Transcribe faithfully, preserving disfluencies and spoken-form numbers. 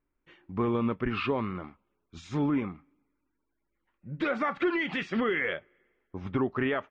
было напряженным, злым. «Да заткнитесь вы!» Вдруг рявкнул